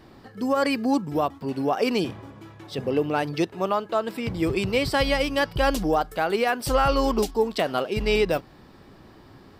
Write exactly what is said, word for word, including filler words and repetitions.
dua ribu dua puluh dua ini. Sebelum lanjut menonton video ini, saya ingatkan buat kalian selalu dukung channel ini dan